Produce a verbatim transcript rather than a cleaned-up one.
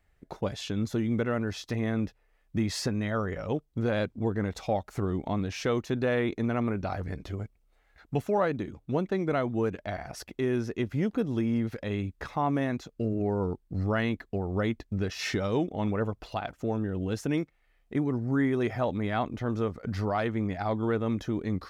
questions so you can better understand the scenario that we're going to talk through on the show today, and then I'm going to dive into it. Before I do, one thing that I would ask is if you could leave a comment or rank or rate the show on whatever platform you're listening, it would really help me out in terms of driving the algorithm to increase